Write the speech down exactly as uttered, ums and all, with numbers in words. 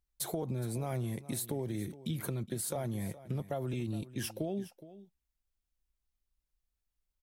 Исходное знание истории, иконописания, направлений и школ